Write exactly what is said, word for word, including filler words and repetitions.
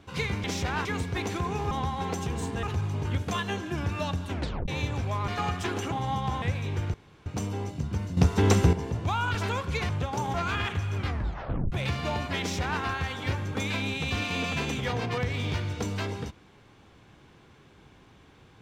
Keep your shot, just be cool on Tuesday. You find a new love today. Why don't you call me? Why don't get don't right? Babe, don't be shy. You be your way.